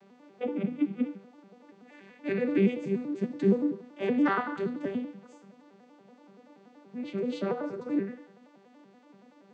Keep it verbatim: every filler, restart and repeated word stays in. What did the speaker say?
It leads you to do and not do things. We should show us clear.